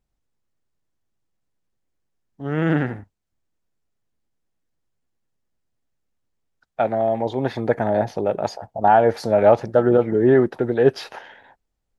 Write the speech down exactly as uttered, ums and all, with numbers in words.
امم انا ما اظنش ان ده كان هيحصل للاسف. انا عارف سيناريوهات الدبليو دبليو اي والتريبل اتش.